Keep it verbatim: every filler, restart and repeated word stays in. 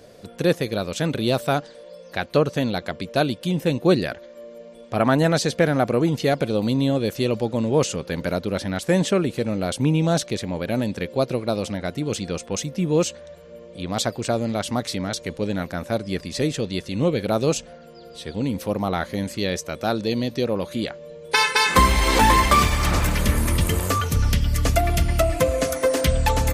trece grados en Riaza, catorce en la capital y quince en Cuéllar. Para mañana se espera en la provincia predominio de cielo poco nuboso, temperaturas en ascenso, ligero en las mínimas, que se moverán entre cuatro grados negativos y dos positivos, y más acusado en las máximas, que pueden alcanzar dieciséis o diecinueve grados, según informa la Agencia Estatal de Meteorología.